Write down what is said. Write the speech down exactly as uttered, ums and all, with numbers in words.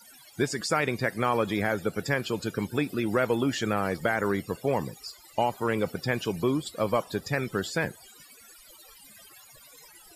This exciting technology has the potential to completely revolutionize battery performance, offering a potential boost of up to ten percent.